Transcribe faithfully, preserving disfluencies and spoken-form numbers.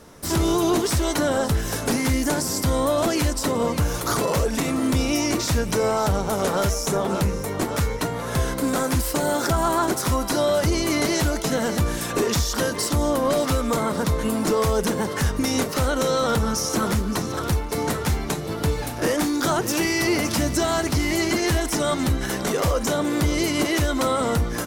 تو شده بی دستای تو خالی میشه دستم من فقط خدایی رو که عشق تو به من داده میپرستم انقدری که درگیرتم یادم میره من